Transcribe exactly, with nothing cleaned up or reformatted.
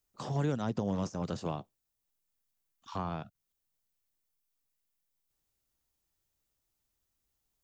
変わりはないと思いますね、私は。はい。